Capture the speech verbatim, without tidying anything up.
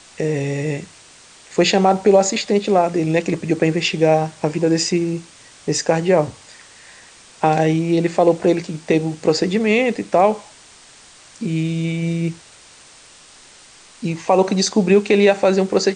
é, foi chamado pelo assistente lá dele, né, que ele pediu para investigar a vida desse, desse cardeal. Aí ele falou para ele que teve um procedimento e tal, e, e falou que descobriu que ele ia fazer um procedimento